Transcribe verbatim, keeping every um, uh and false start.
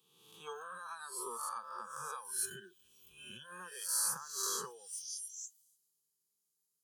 いろいろな話を使ってピザを作る。みんなで参照。